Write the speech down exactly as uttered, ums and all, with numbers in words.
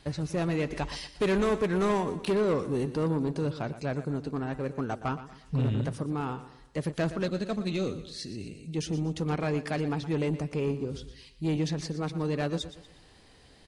la sociedad mediática. Pero no, pero no, quiero en todo momento dejar claro que no tengo nada que ver con la P A, con uh-huh. la plataforma de afectados por la hipoteca, porque yo, yo soy mucho más radical y más violenta que ellos, y ellos, al ser más moderados,